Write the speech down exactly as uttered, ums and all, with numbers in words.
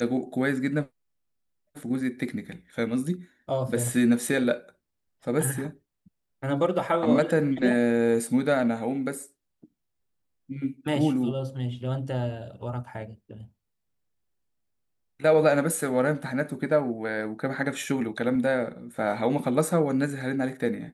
ده جو- كويس جدا في جزء التكنيكال، فاهم قصدي؟ اه بس فاهم. نفسيا لا. فبس انا يعني. انا برضو حابب اقول لك عامة حاجه. آه، اسمه إيه ده، انا هقوم بس. مم، ماشي قولوا. خلاص، ماشي لو انت وراك حاجه تمام. لا والله انا بس ورايا امتحانات وكده و- وكام حاجة في الشغل والكلام ده، فهقوم اخلصها وانزل هرن عليك تاني يعني.